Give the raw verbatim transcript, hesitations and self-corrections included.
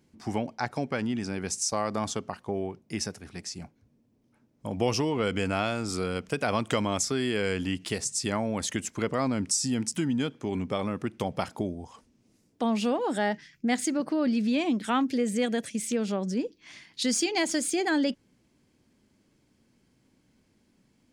Nous pouvons accompagner les investisseurs dans ce parcours et cette réflexion. Bon, bonjour Behnaz. Euh, peut-être avant de commencer euh, les questions, est-ce que tu pourrais prendre un petit, un petit deux minutes pour nous parler un peu de ton parcours? Bonjour. Euh, merci beaucoup Olivier. Un grand plaisir d'être ici aujourd'hui. Je suis une associée dans l'équipe